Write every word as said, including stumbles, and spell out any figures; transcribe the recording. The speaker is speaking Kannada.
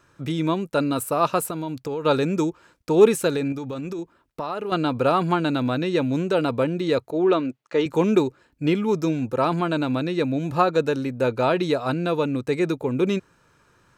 ಭೀಮಂ ತನ್ನ ಸಾಹಸಮಂ ತೋರಲೆಂದು ತೋರಿಸಲೆಂದು ಬಂದು ಪಾರ್ವನ ಬ್ರಾಹ್ಮಣನ ಮನೆಯ ಮುಂದಣ ಬಂಡಿಯ ಕೂಳಂ ಕೈಕೊಂಡು ನಿಲ್ವುದುಂ ಬ್ರಾಹ್ಮಣನ ಮನೆಯ ಮುಂಭಾಗದಲ್ಲಿದ್ದ ಗಾಡಿಯ ಅನ್ನವನ್ನು ತೆಗೆದುಕೊಂಡು ನಿಂತ್